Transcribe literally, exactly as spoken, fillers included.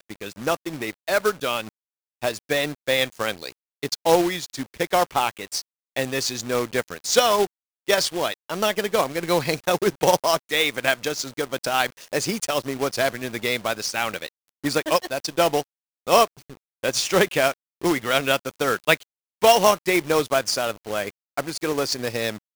because nothing they've ever done has been fan-friendly. It's always to pick our pockets, and this is no different. So, guess what? I'm not going to go. I'm going to go hang out with Ballhawk Dave and have just as good of a time as he tells me what's happening in the game by the sound of it. He's like, oh, that's a double. Oh, that's a strikeout. Ooh, he grounded out the third. Like, Ballhawk Dave knows by the sound of the play. I'm just going to listen to him